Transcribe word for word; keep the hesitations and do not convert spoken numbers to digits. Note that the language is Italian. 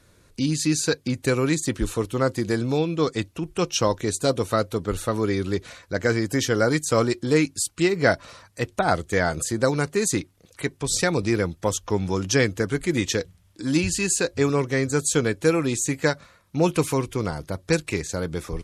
ISIS, i terroristi più fortunati del mondo e tutto ciò che è stato fatto per favorirli. La casa editrice Larizzoli, lei spiega e parte anzi da una tesi che possiamo dire un po' sconvolgente, perché dice l'ISIS è un'organizzazione terroristica molto fortunata. Perché sarebbe fortunata?